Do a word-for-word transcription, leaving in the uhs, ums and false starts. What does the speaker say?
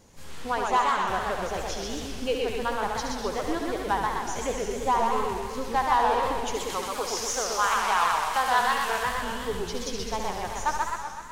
Ngoài ra, hàng loạt hoạt động giải trí, nghệ thuật mang đặc trưng của đất nước Nhật Bản sẽ được diễn ra như Yukata, lễ hội truyền thống của xứ sở hoa anh đào, Kagami Granaki cùng chương trình ca nhạc đặc sắc.